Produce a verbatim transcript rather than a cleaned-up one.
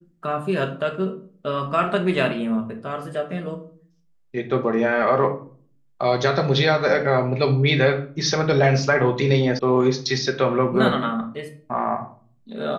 काफी हद तक अ, कार तक भी जा रही है, वहां पे कार से जाते हैं लोग। ये तो बढ़िया है। और अ, जहाँ तक मुझे याद है, अ, मतलब उम्मीद है, इस समय तो लैंडस्लाइड होती नहीं है, तो इस चीज से तो हम लोग। ना ना ना, इस हाँ।